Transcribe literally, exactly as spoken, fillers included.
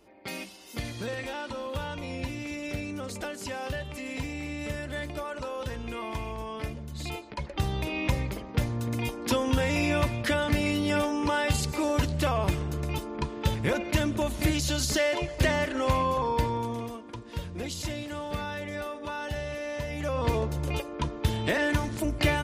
Pegado a mi nostalgia de ti, recuerdo de nós. Tomei o caminho mais curto, e o tempo fizo-se eterno. Deixei no aire o baleiro, e não